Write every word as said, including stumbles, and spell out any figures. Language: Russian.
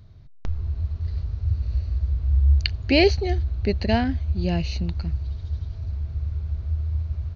песня петра ященко